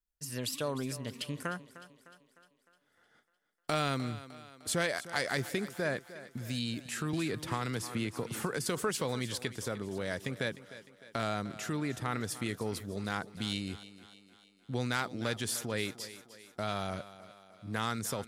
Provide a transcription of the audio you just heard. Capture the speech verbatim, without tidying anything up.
Is there still a reason to tinker? Um, so I, I, I think that the truly autonomous vehicle... For, so first of all, let me just get this out of the way. I think that um, truly autonomous vehicles will not be... will not legislate uh, non-self